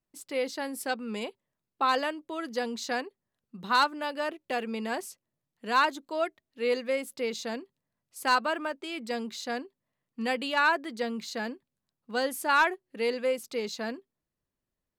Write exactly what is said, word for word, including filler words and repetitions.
स्टेशनसभमे Palanpur junction, Bhavnagar terminus, Rajkot railway station, Sabarmati junction, Nadiad junction, Valsad railway station,